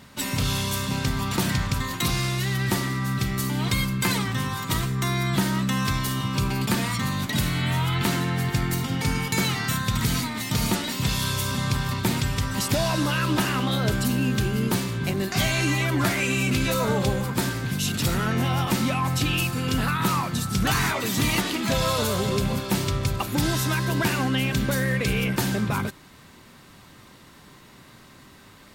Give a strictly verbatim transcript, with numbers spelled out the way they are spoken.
My mama a T V and an A M radio. She turned up your cheating hall just as loud as it can go. A fool smacked around Aunt Birdie and bought a